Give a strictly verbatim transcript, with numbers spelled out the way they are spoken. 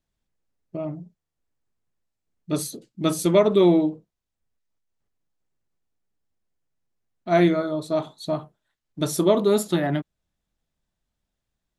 فاهم. بس بس برضو. ايوه ايوه، صح صح. بس برضو يا اسطى يعني.